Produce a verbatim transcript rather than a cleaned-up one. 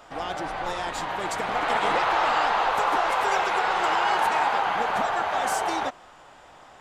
Rodgers play action, fakes down, not gonna get hit from behind. Football's still on the ground, the Lions have it. Recovered by Steven.